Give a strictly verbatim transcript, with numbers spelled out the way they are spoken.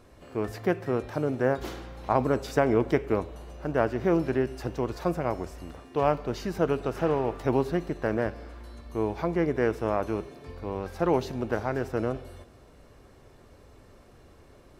그 스케이트 타는데 아무런 지장이 없게끔 한데 아주 회원들이 전적으로 찬성하고 있습니다. 또한 또 시설을 또 새로 개보수했기 때문에 그 환경에 대해서 아주 그 새로 오신 분들 한해서는